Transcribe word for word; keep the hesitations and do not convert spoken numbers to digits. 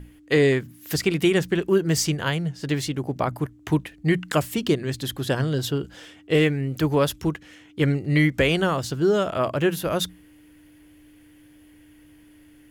øh, forskellige dele af spillet ud med sine egne, så det vil sige, at du kunne bare kunne putte nyt grafik ind, hvis det skulle se anderledes ud. Øh, du kunne også putte jamen, nye baner og så videre, og, og det er du så også